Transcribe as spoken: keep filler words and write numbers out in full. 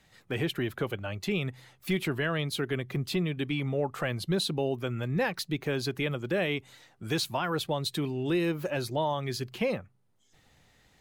The history of COVID nineteen, future variants are going to continue to be more transmissible than the next because at the end of the day, this virus wants to live as long as it can.